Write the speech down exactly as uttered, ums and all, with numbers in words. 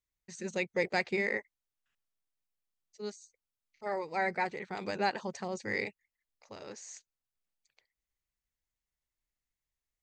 This is like right back here. So this or where I graduated from, but that hotel is very close.